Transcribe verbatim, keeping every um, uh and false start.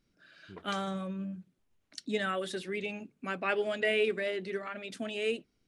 Um, you know, I was just reading my Bible one day, read Deuteronomy twenty-eight,